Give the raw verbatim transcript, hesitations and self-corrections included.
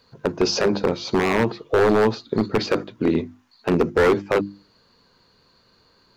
At the center smiled almost imperceptibly, and the boy felt